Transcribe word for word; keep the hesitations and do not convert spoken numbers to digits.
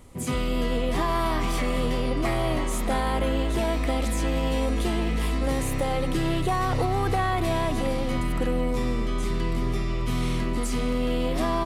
Фильмы, старые картинки, ностальгия ударяет в грудь.